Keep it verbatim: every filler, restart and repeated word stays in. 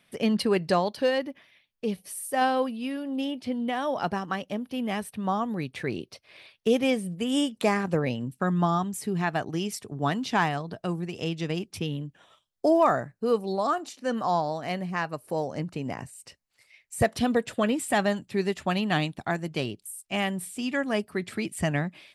into adulthood? If so, you need to know about my Empty Nest Mom Retreat. It is the gathering for moms who have at least one child over the age of eighteen or who have launched them all and have a full empty nest. September twenty-seventh through the twenty-ninth are the dates, and Cedar Lake Retreat Center